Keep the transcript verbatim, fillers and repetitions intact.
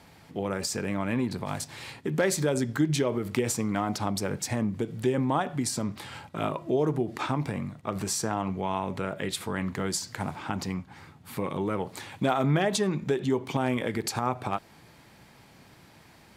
auto setting on any device. It basically does a good job of guessing nine times out of ten, but there might be some uh, audible pumping of the sound while the H four N goes kind of hunting for a level. Now imagine that you're playing a guitar part